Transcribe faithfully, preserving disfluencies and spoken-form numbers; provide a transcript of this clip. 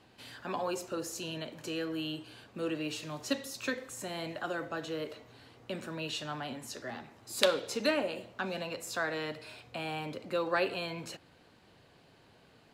I'm always posting daily motivational tips, tricks, and other budget information on my Instagram. So today I'm gonna get started and go right into